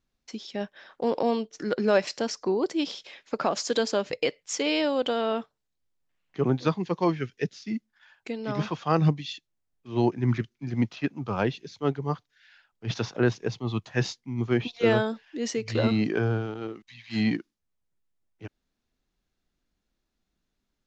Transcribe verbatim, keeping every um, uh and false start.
Sicher. Und, und l- läuft das gut? Ich, verkaufst du das auf Etsy oder? Genau, die Sachen verkaufe ich auf Etsy. Die Genau. Löschverfahren habe ich so in dem li- limitierten Bereich erstmal gemacht, weil ich das alles erstmal so testen möchte, Ja, ist eh klar. wie, äh, wie, wie